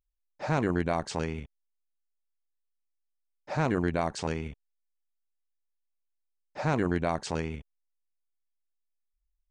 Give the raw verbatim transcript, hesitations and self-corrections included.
Heterodoxly. Heterodoxly. Heterodoxly.